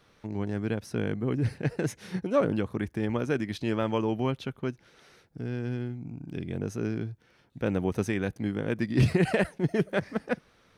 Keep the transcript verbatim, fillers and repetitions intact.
angol nyelvű rap szövegbe, hogy ez nagyon gyakori téma, ez eddig is nyilvánvaló volt, csak hogy ö, igen, ez ö, benne volt az életművem, eddigi életművem.